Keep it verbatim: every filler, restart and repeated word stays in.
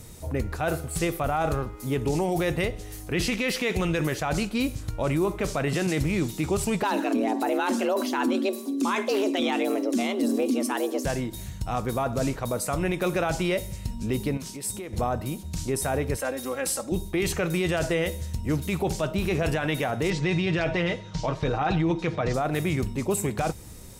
अपने घर से फरार ये दोनों हो गए थे। ऋषिकेश के एक मंदिर में शादी की और युवक के परिजन ने भी युवती को स्वीकार कर लिया। परिवार के लोग शादी की पार्टी की तैयारियों में जुटे हैं, जिस बीच ये सारी की सारी विवाद वाली खबर सामने निकल कर आती है। लेकिन इसके बाद ही ये सारे के सारे जो है सबूत पेश कर दिए जाते हैं, युवती को पति के घर जाने के आदेश दे दिए जाते हैं और फिलहाल युवक के परिवार ने भी युवती को स्वीकार